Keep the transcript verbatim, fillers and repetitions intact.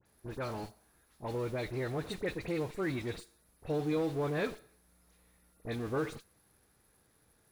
the gunnel all the way back to here. And once you get the cable free, you just pull the old one out and reverse it.